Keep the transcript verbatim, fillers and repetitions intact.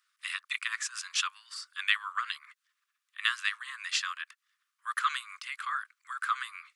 They had pickaxes and shovels, and they were running. And as they ran, they shouted, "We're coming, take heart, we're coming."